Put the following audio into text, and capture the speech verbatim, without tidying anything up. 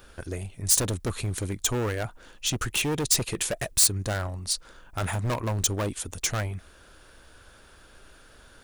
Instead of booking for Victoria, she procured a ticket for Epsom Downs, and had not long to wait for the train.